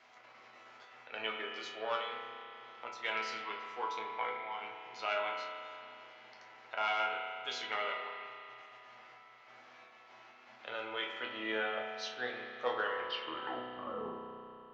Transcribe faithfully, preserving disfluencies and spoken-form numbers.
And then you'll get this warning. Once again, this is with fourteen point one Xilinx. Uh, just ignore that warning. And then wait for the uh, screen programming screen.